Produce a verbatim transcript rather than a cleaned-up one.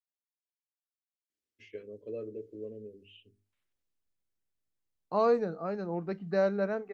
Yani o kadar bile kullanamıyormuşsun. Aynen aynen oradaki değerler hem